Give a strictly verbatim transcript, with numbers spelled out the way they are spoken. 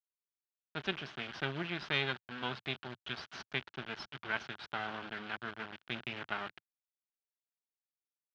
That's interesting. So would you say that most people just stick to this aggressive style and they're never really thinking about